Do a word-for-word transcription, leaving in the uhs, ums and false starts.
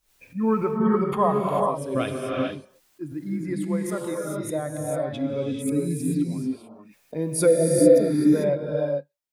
You're the you're the product. Right, right. Is the easiest way. It's not the exact analogy, but it's the easiest one. And so that.